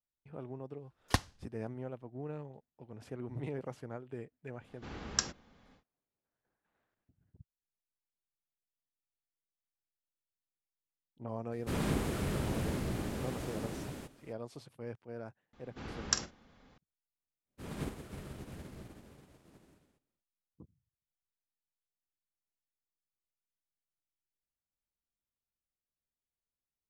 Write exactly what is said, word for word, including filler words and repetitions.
algún otro, si te dan miedo a la vacuna o, o conocí algún miedo irracional de, de más gente. No, no, yo no. No, no sé, Alonso. Sí, Alonso se fue después, era, era especial.